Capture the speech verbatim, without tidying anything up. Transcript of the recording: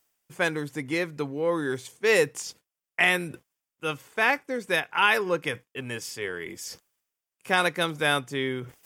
defenders to give the Warriors fits. And the factors that I look at in this series kind of comes down to